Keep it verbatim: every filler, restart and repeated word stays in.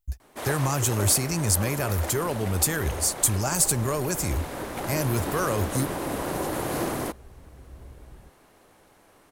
Their modular seating is made out of durable materials to last and grow with you. And with Burrow, you...